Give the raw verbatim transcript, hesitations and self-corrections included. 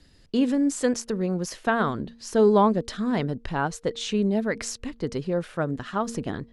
Even since the ring was found, so long a time had passed that she never expected to hear from the house again.